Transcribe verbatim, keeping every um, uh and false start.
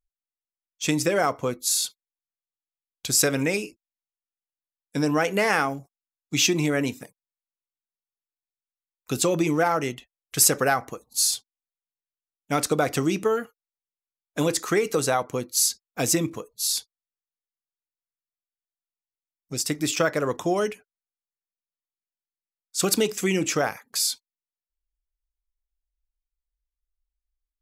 change their outputs to seven and eight. And then right now, we shouldn't hear anything, because it's all being routed to separate outputs. Now let's go back to Reaper, and let's create those outputs as inputs. Let's take this track out of record. So let's make three new tracks.